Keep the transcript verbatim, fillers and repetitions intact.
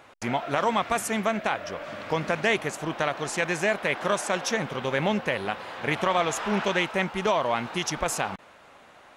La Roma passa in vantaggio, con Taddei che sfrutta la corsia deserta e crossa al centro dove Montella ritrova lo spunto dei tempi d'oro, anticipa Sam.